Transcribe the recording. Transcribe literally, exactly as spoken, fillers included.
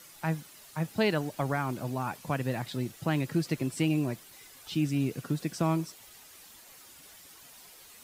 I've I've played a, around a lot, quite a bit actually, playing acoustic and singing like cheesy acoustic songs.